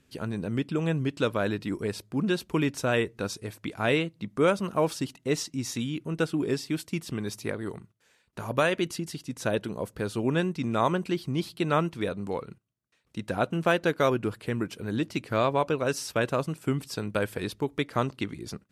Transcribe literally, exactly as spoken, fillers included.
an den Ermittlungen mittlerweile die U S-Bundespolizei, das F B I, die Börsenaufsicht S E C und das U S-Justizministerium. Dabei bezieht sich die Zeitung auf Personen, die namentlich nicht genannt werden wollen. Die Datenweitergabe durch Cambridge Analytica war bereits zweitausendfünfzehn bei Facebook bekannt gewesen.